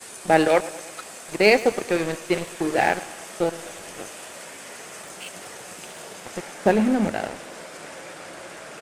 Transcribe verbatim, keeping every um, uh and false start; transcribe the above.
valor de eso, porque obviamente tienen que cuidar todo. Sales enamorado.